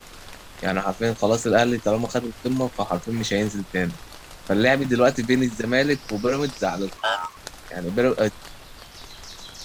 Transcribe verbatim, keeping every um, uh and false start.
يعني حرفيا خلاص الاهلي طالما خد القمه فحرفيا مش هينزل تاني. فاللعب دلوقتي بين الزمالك وبيراميدز على القمه، يعني بيراميدز